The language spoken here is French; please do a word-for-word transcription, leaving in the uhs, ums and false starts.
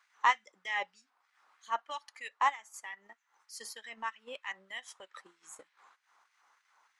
Ad-Dabi rapporte que Al-Hasan se serait marié à neuf reprises.